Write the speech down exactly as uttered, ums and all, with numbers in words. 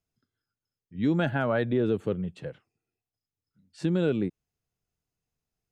You may have ideas of furniture. Similarly,